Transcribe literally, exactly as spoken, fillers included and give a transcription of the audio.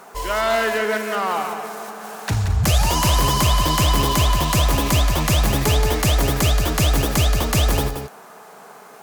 Jai Jagannath.